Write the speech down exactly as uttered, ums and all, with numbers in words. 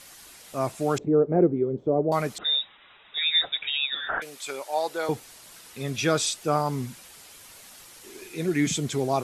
uh, for us here at Meadowview. And so I wanted to to Aldo and just um, introduce him to a lot of